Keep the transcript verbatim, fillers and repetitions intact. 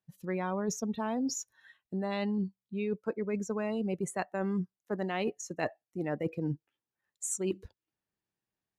three hours sometimes. And then you put your wigs away, maybe set them for the night so that, you know, they can sleep